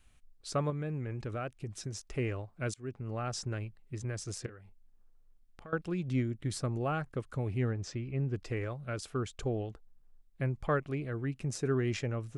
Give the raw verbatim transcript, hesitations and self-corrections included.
Some amendment of Atkinson's tale, as written last night, is necessary, partly due to some lack of coherency in the tale as first told, and partly a reconsideration of the